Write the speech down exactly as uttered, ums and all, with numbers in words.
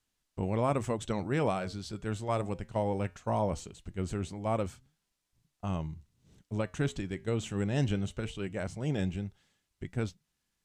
But what a lot of folks don't realize is that there's a lot of what they call electrolysis, because there's a lot of um, electricity that goes through an engine, especially a gasoline engine, because